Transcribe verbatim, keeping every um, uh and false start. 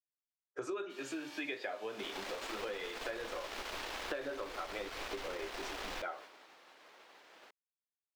可是问题就是是一个小婚礼，你总是会在那种在那种场面，你会就是遇到。